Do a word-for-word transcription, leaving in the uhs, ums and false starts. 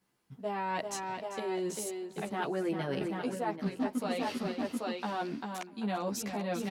that, that is, is not willy-nilly. Exactly. That's like, that's like, um, um, you know, kind of